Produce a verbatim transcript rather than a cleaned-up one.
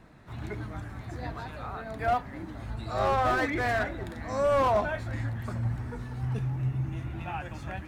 Yep. Oh, right there. Oh.